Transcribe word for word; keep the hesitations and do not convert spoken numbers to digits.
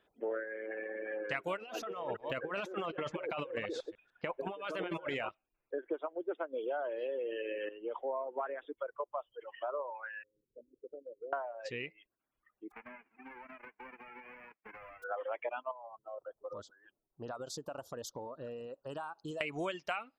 Pues... ¿Te acuerdas o no? ¿Te acuerdas o no de los marcadores? ¿Cómo vas de memoria? Es que son muchos años ya, ¿eh? Yo he jugado varias Supercopas, pero claro, eh, son muchos años ya. Sí. Y, y tengo muy buenos recuerdos, pero la verdad que ahora no, no recuerdo pues, muy bien. Mira, a ver si te refresco. Eh, era ida y vuelta